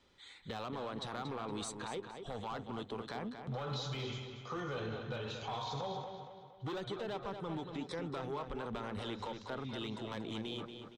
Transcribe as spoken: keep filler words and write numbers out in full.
Dalam wawancara melalui Skype, Howard menuturkan, Once we've proven that it's possible, bila kita dapat membuktikan bahwa penerbangan helikopter di lingkungan ini